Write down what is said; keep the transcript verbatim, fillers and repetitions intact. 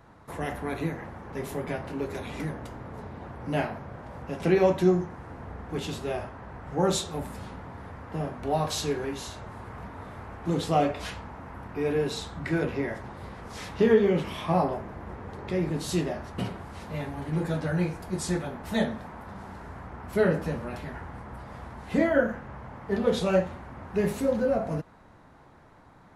crack right here. They forgot to look at here. Now, the three oh two, which is the worst of the block series, looks like it is good here. Here is hollow. Okay, you can see that. And when you look underneath, it's even thin. Very thin right here. Here, it looks like they filled it up.